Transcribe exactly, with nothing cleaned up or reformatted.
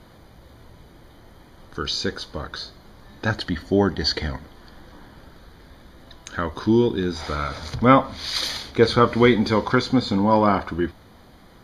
for six bucks. That's before discount. How cool is that? Well, guess we'll have to wait until Christmas and well after we